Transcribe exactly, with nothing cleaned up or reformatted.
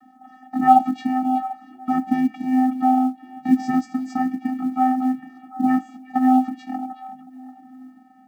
Throughout the channel, I thank you for existing inside the Denver environment with the Alpha Channel.